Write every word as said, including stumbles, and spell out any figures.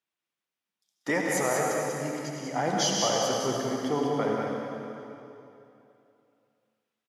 Derzeit liegt die Einspeisevergütung bei